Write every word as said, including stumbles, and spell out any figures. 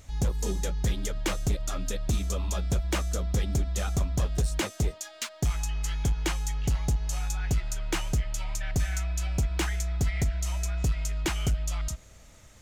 No food up in your bucket, I'm the evil motherfucker. When you die, I'm about to stick it.